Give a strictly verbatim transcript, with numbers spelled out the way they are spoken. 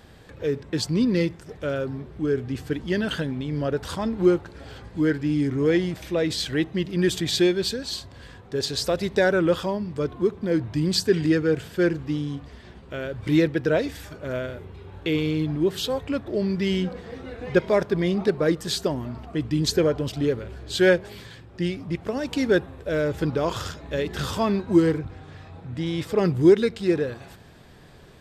Dit is nie net um, oor die vereniging nie, maar dit gaan ook oor die rooi vleis Red Meat Industry Services. Dis 'n statutêre liggaam wat ook nou dienste lewer vir die uh, breër bedryf uh, en hoofsaaklik om die departemente by te staan met dienste wat ons lewer. So die die praatjie wat uh, vandag uh, het gegaan oor die verantwoordelikhede